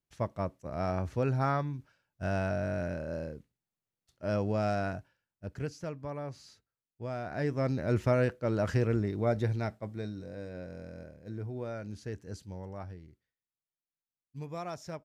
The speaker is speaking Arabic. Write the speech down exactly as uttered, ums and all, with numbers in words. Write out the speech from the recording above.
فقط آه فولهام آه آه وكريستال بالاس، وأيضا الفريق الأخير اللي واجهنا قبل اللي هو نسيت اسمه والله، المباراة السابقة